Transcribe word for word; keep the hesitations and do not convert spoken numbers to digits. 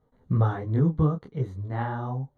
My new book is now